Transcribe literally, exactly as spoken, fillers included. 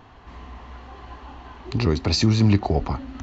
джой спроси у землекопа